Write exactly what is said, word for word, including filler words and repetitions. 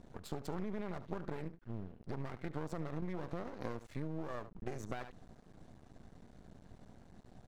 But so it's only been an upward trend. Hmm. The market थोड़ा सा नरम भी हुआ था a few uh, days back.